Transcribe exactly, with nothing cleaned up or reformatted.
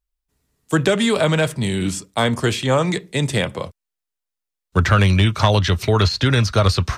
For W M N F News, I'm Chris Young in Tampa. Returning new College of Florida students got a surprise